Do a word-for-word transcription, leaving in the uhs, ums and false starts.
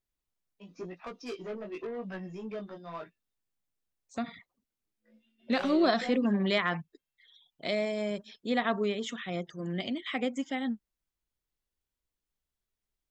انت بتحطي زي ما بيقولوا بنزين جنب النار. صح. لا آه هو لو كان اخرهم لعب، آه يلعبوا ويعيشوا حياتهم، لان الحاجات دي فعلا